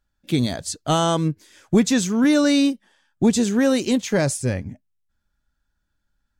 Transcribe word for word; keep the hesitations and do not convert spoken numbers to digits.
looking at, um, which is really, which is really interesting.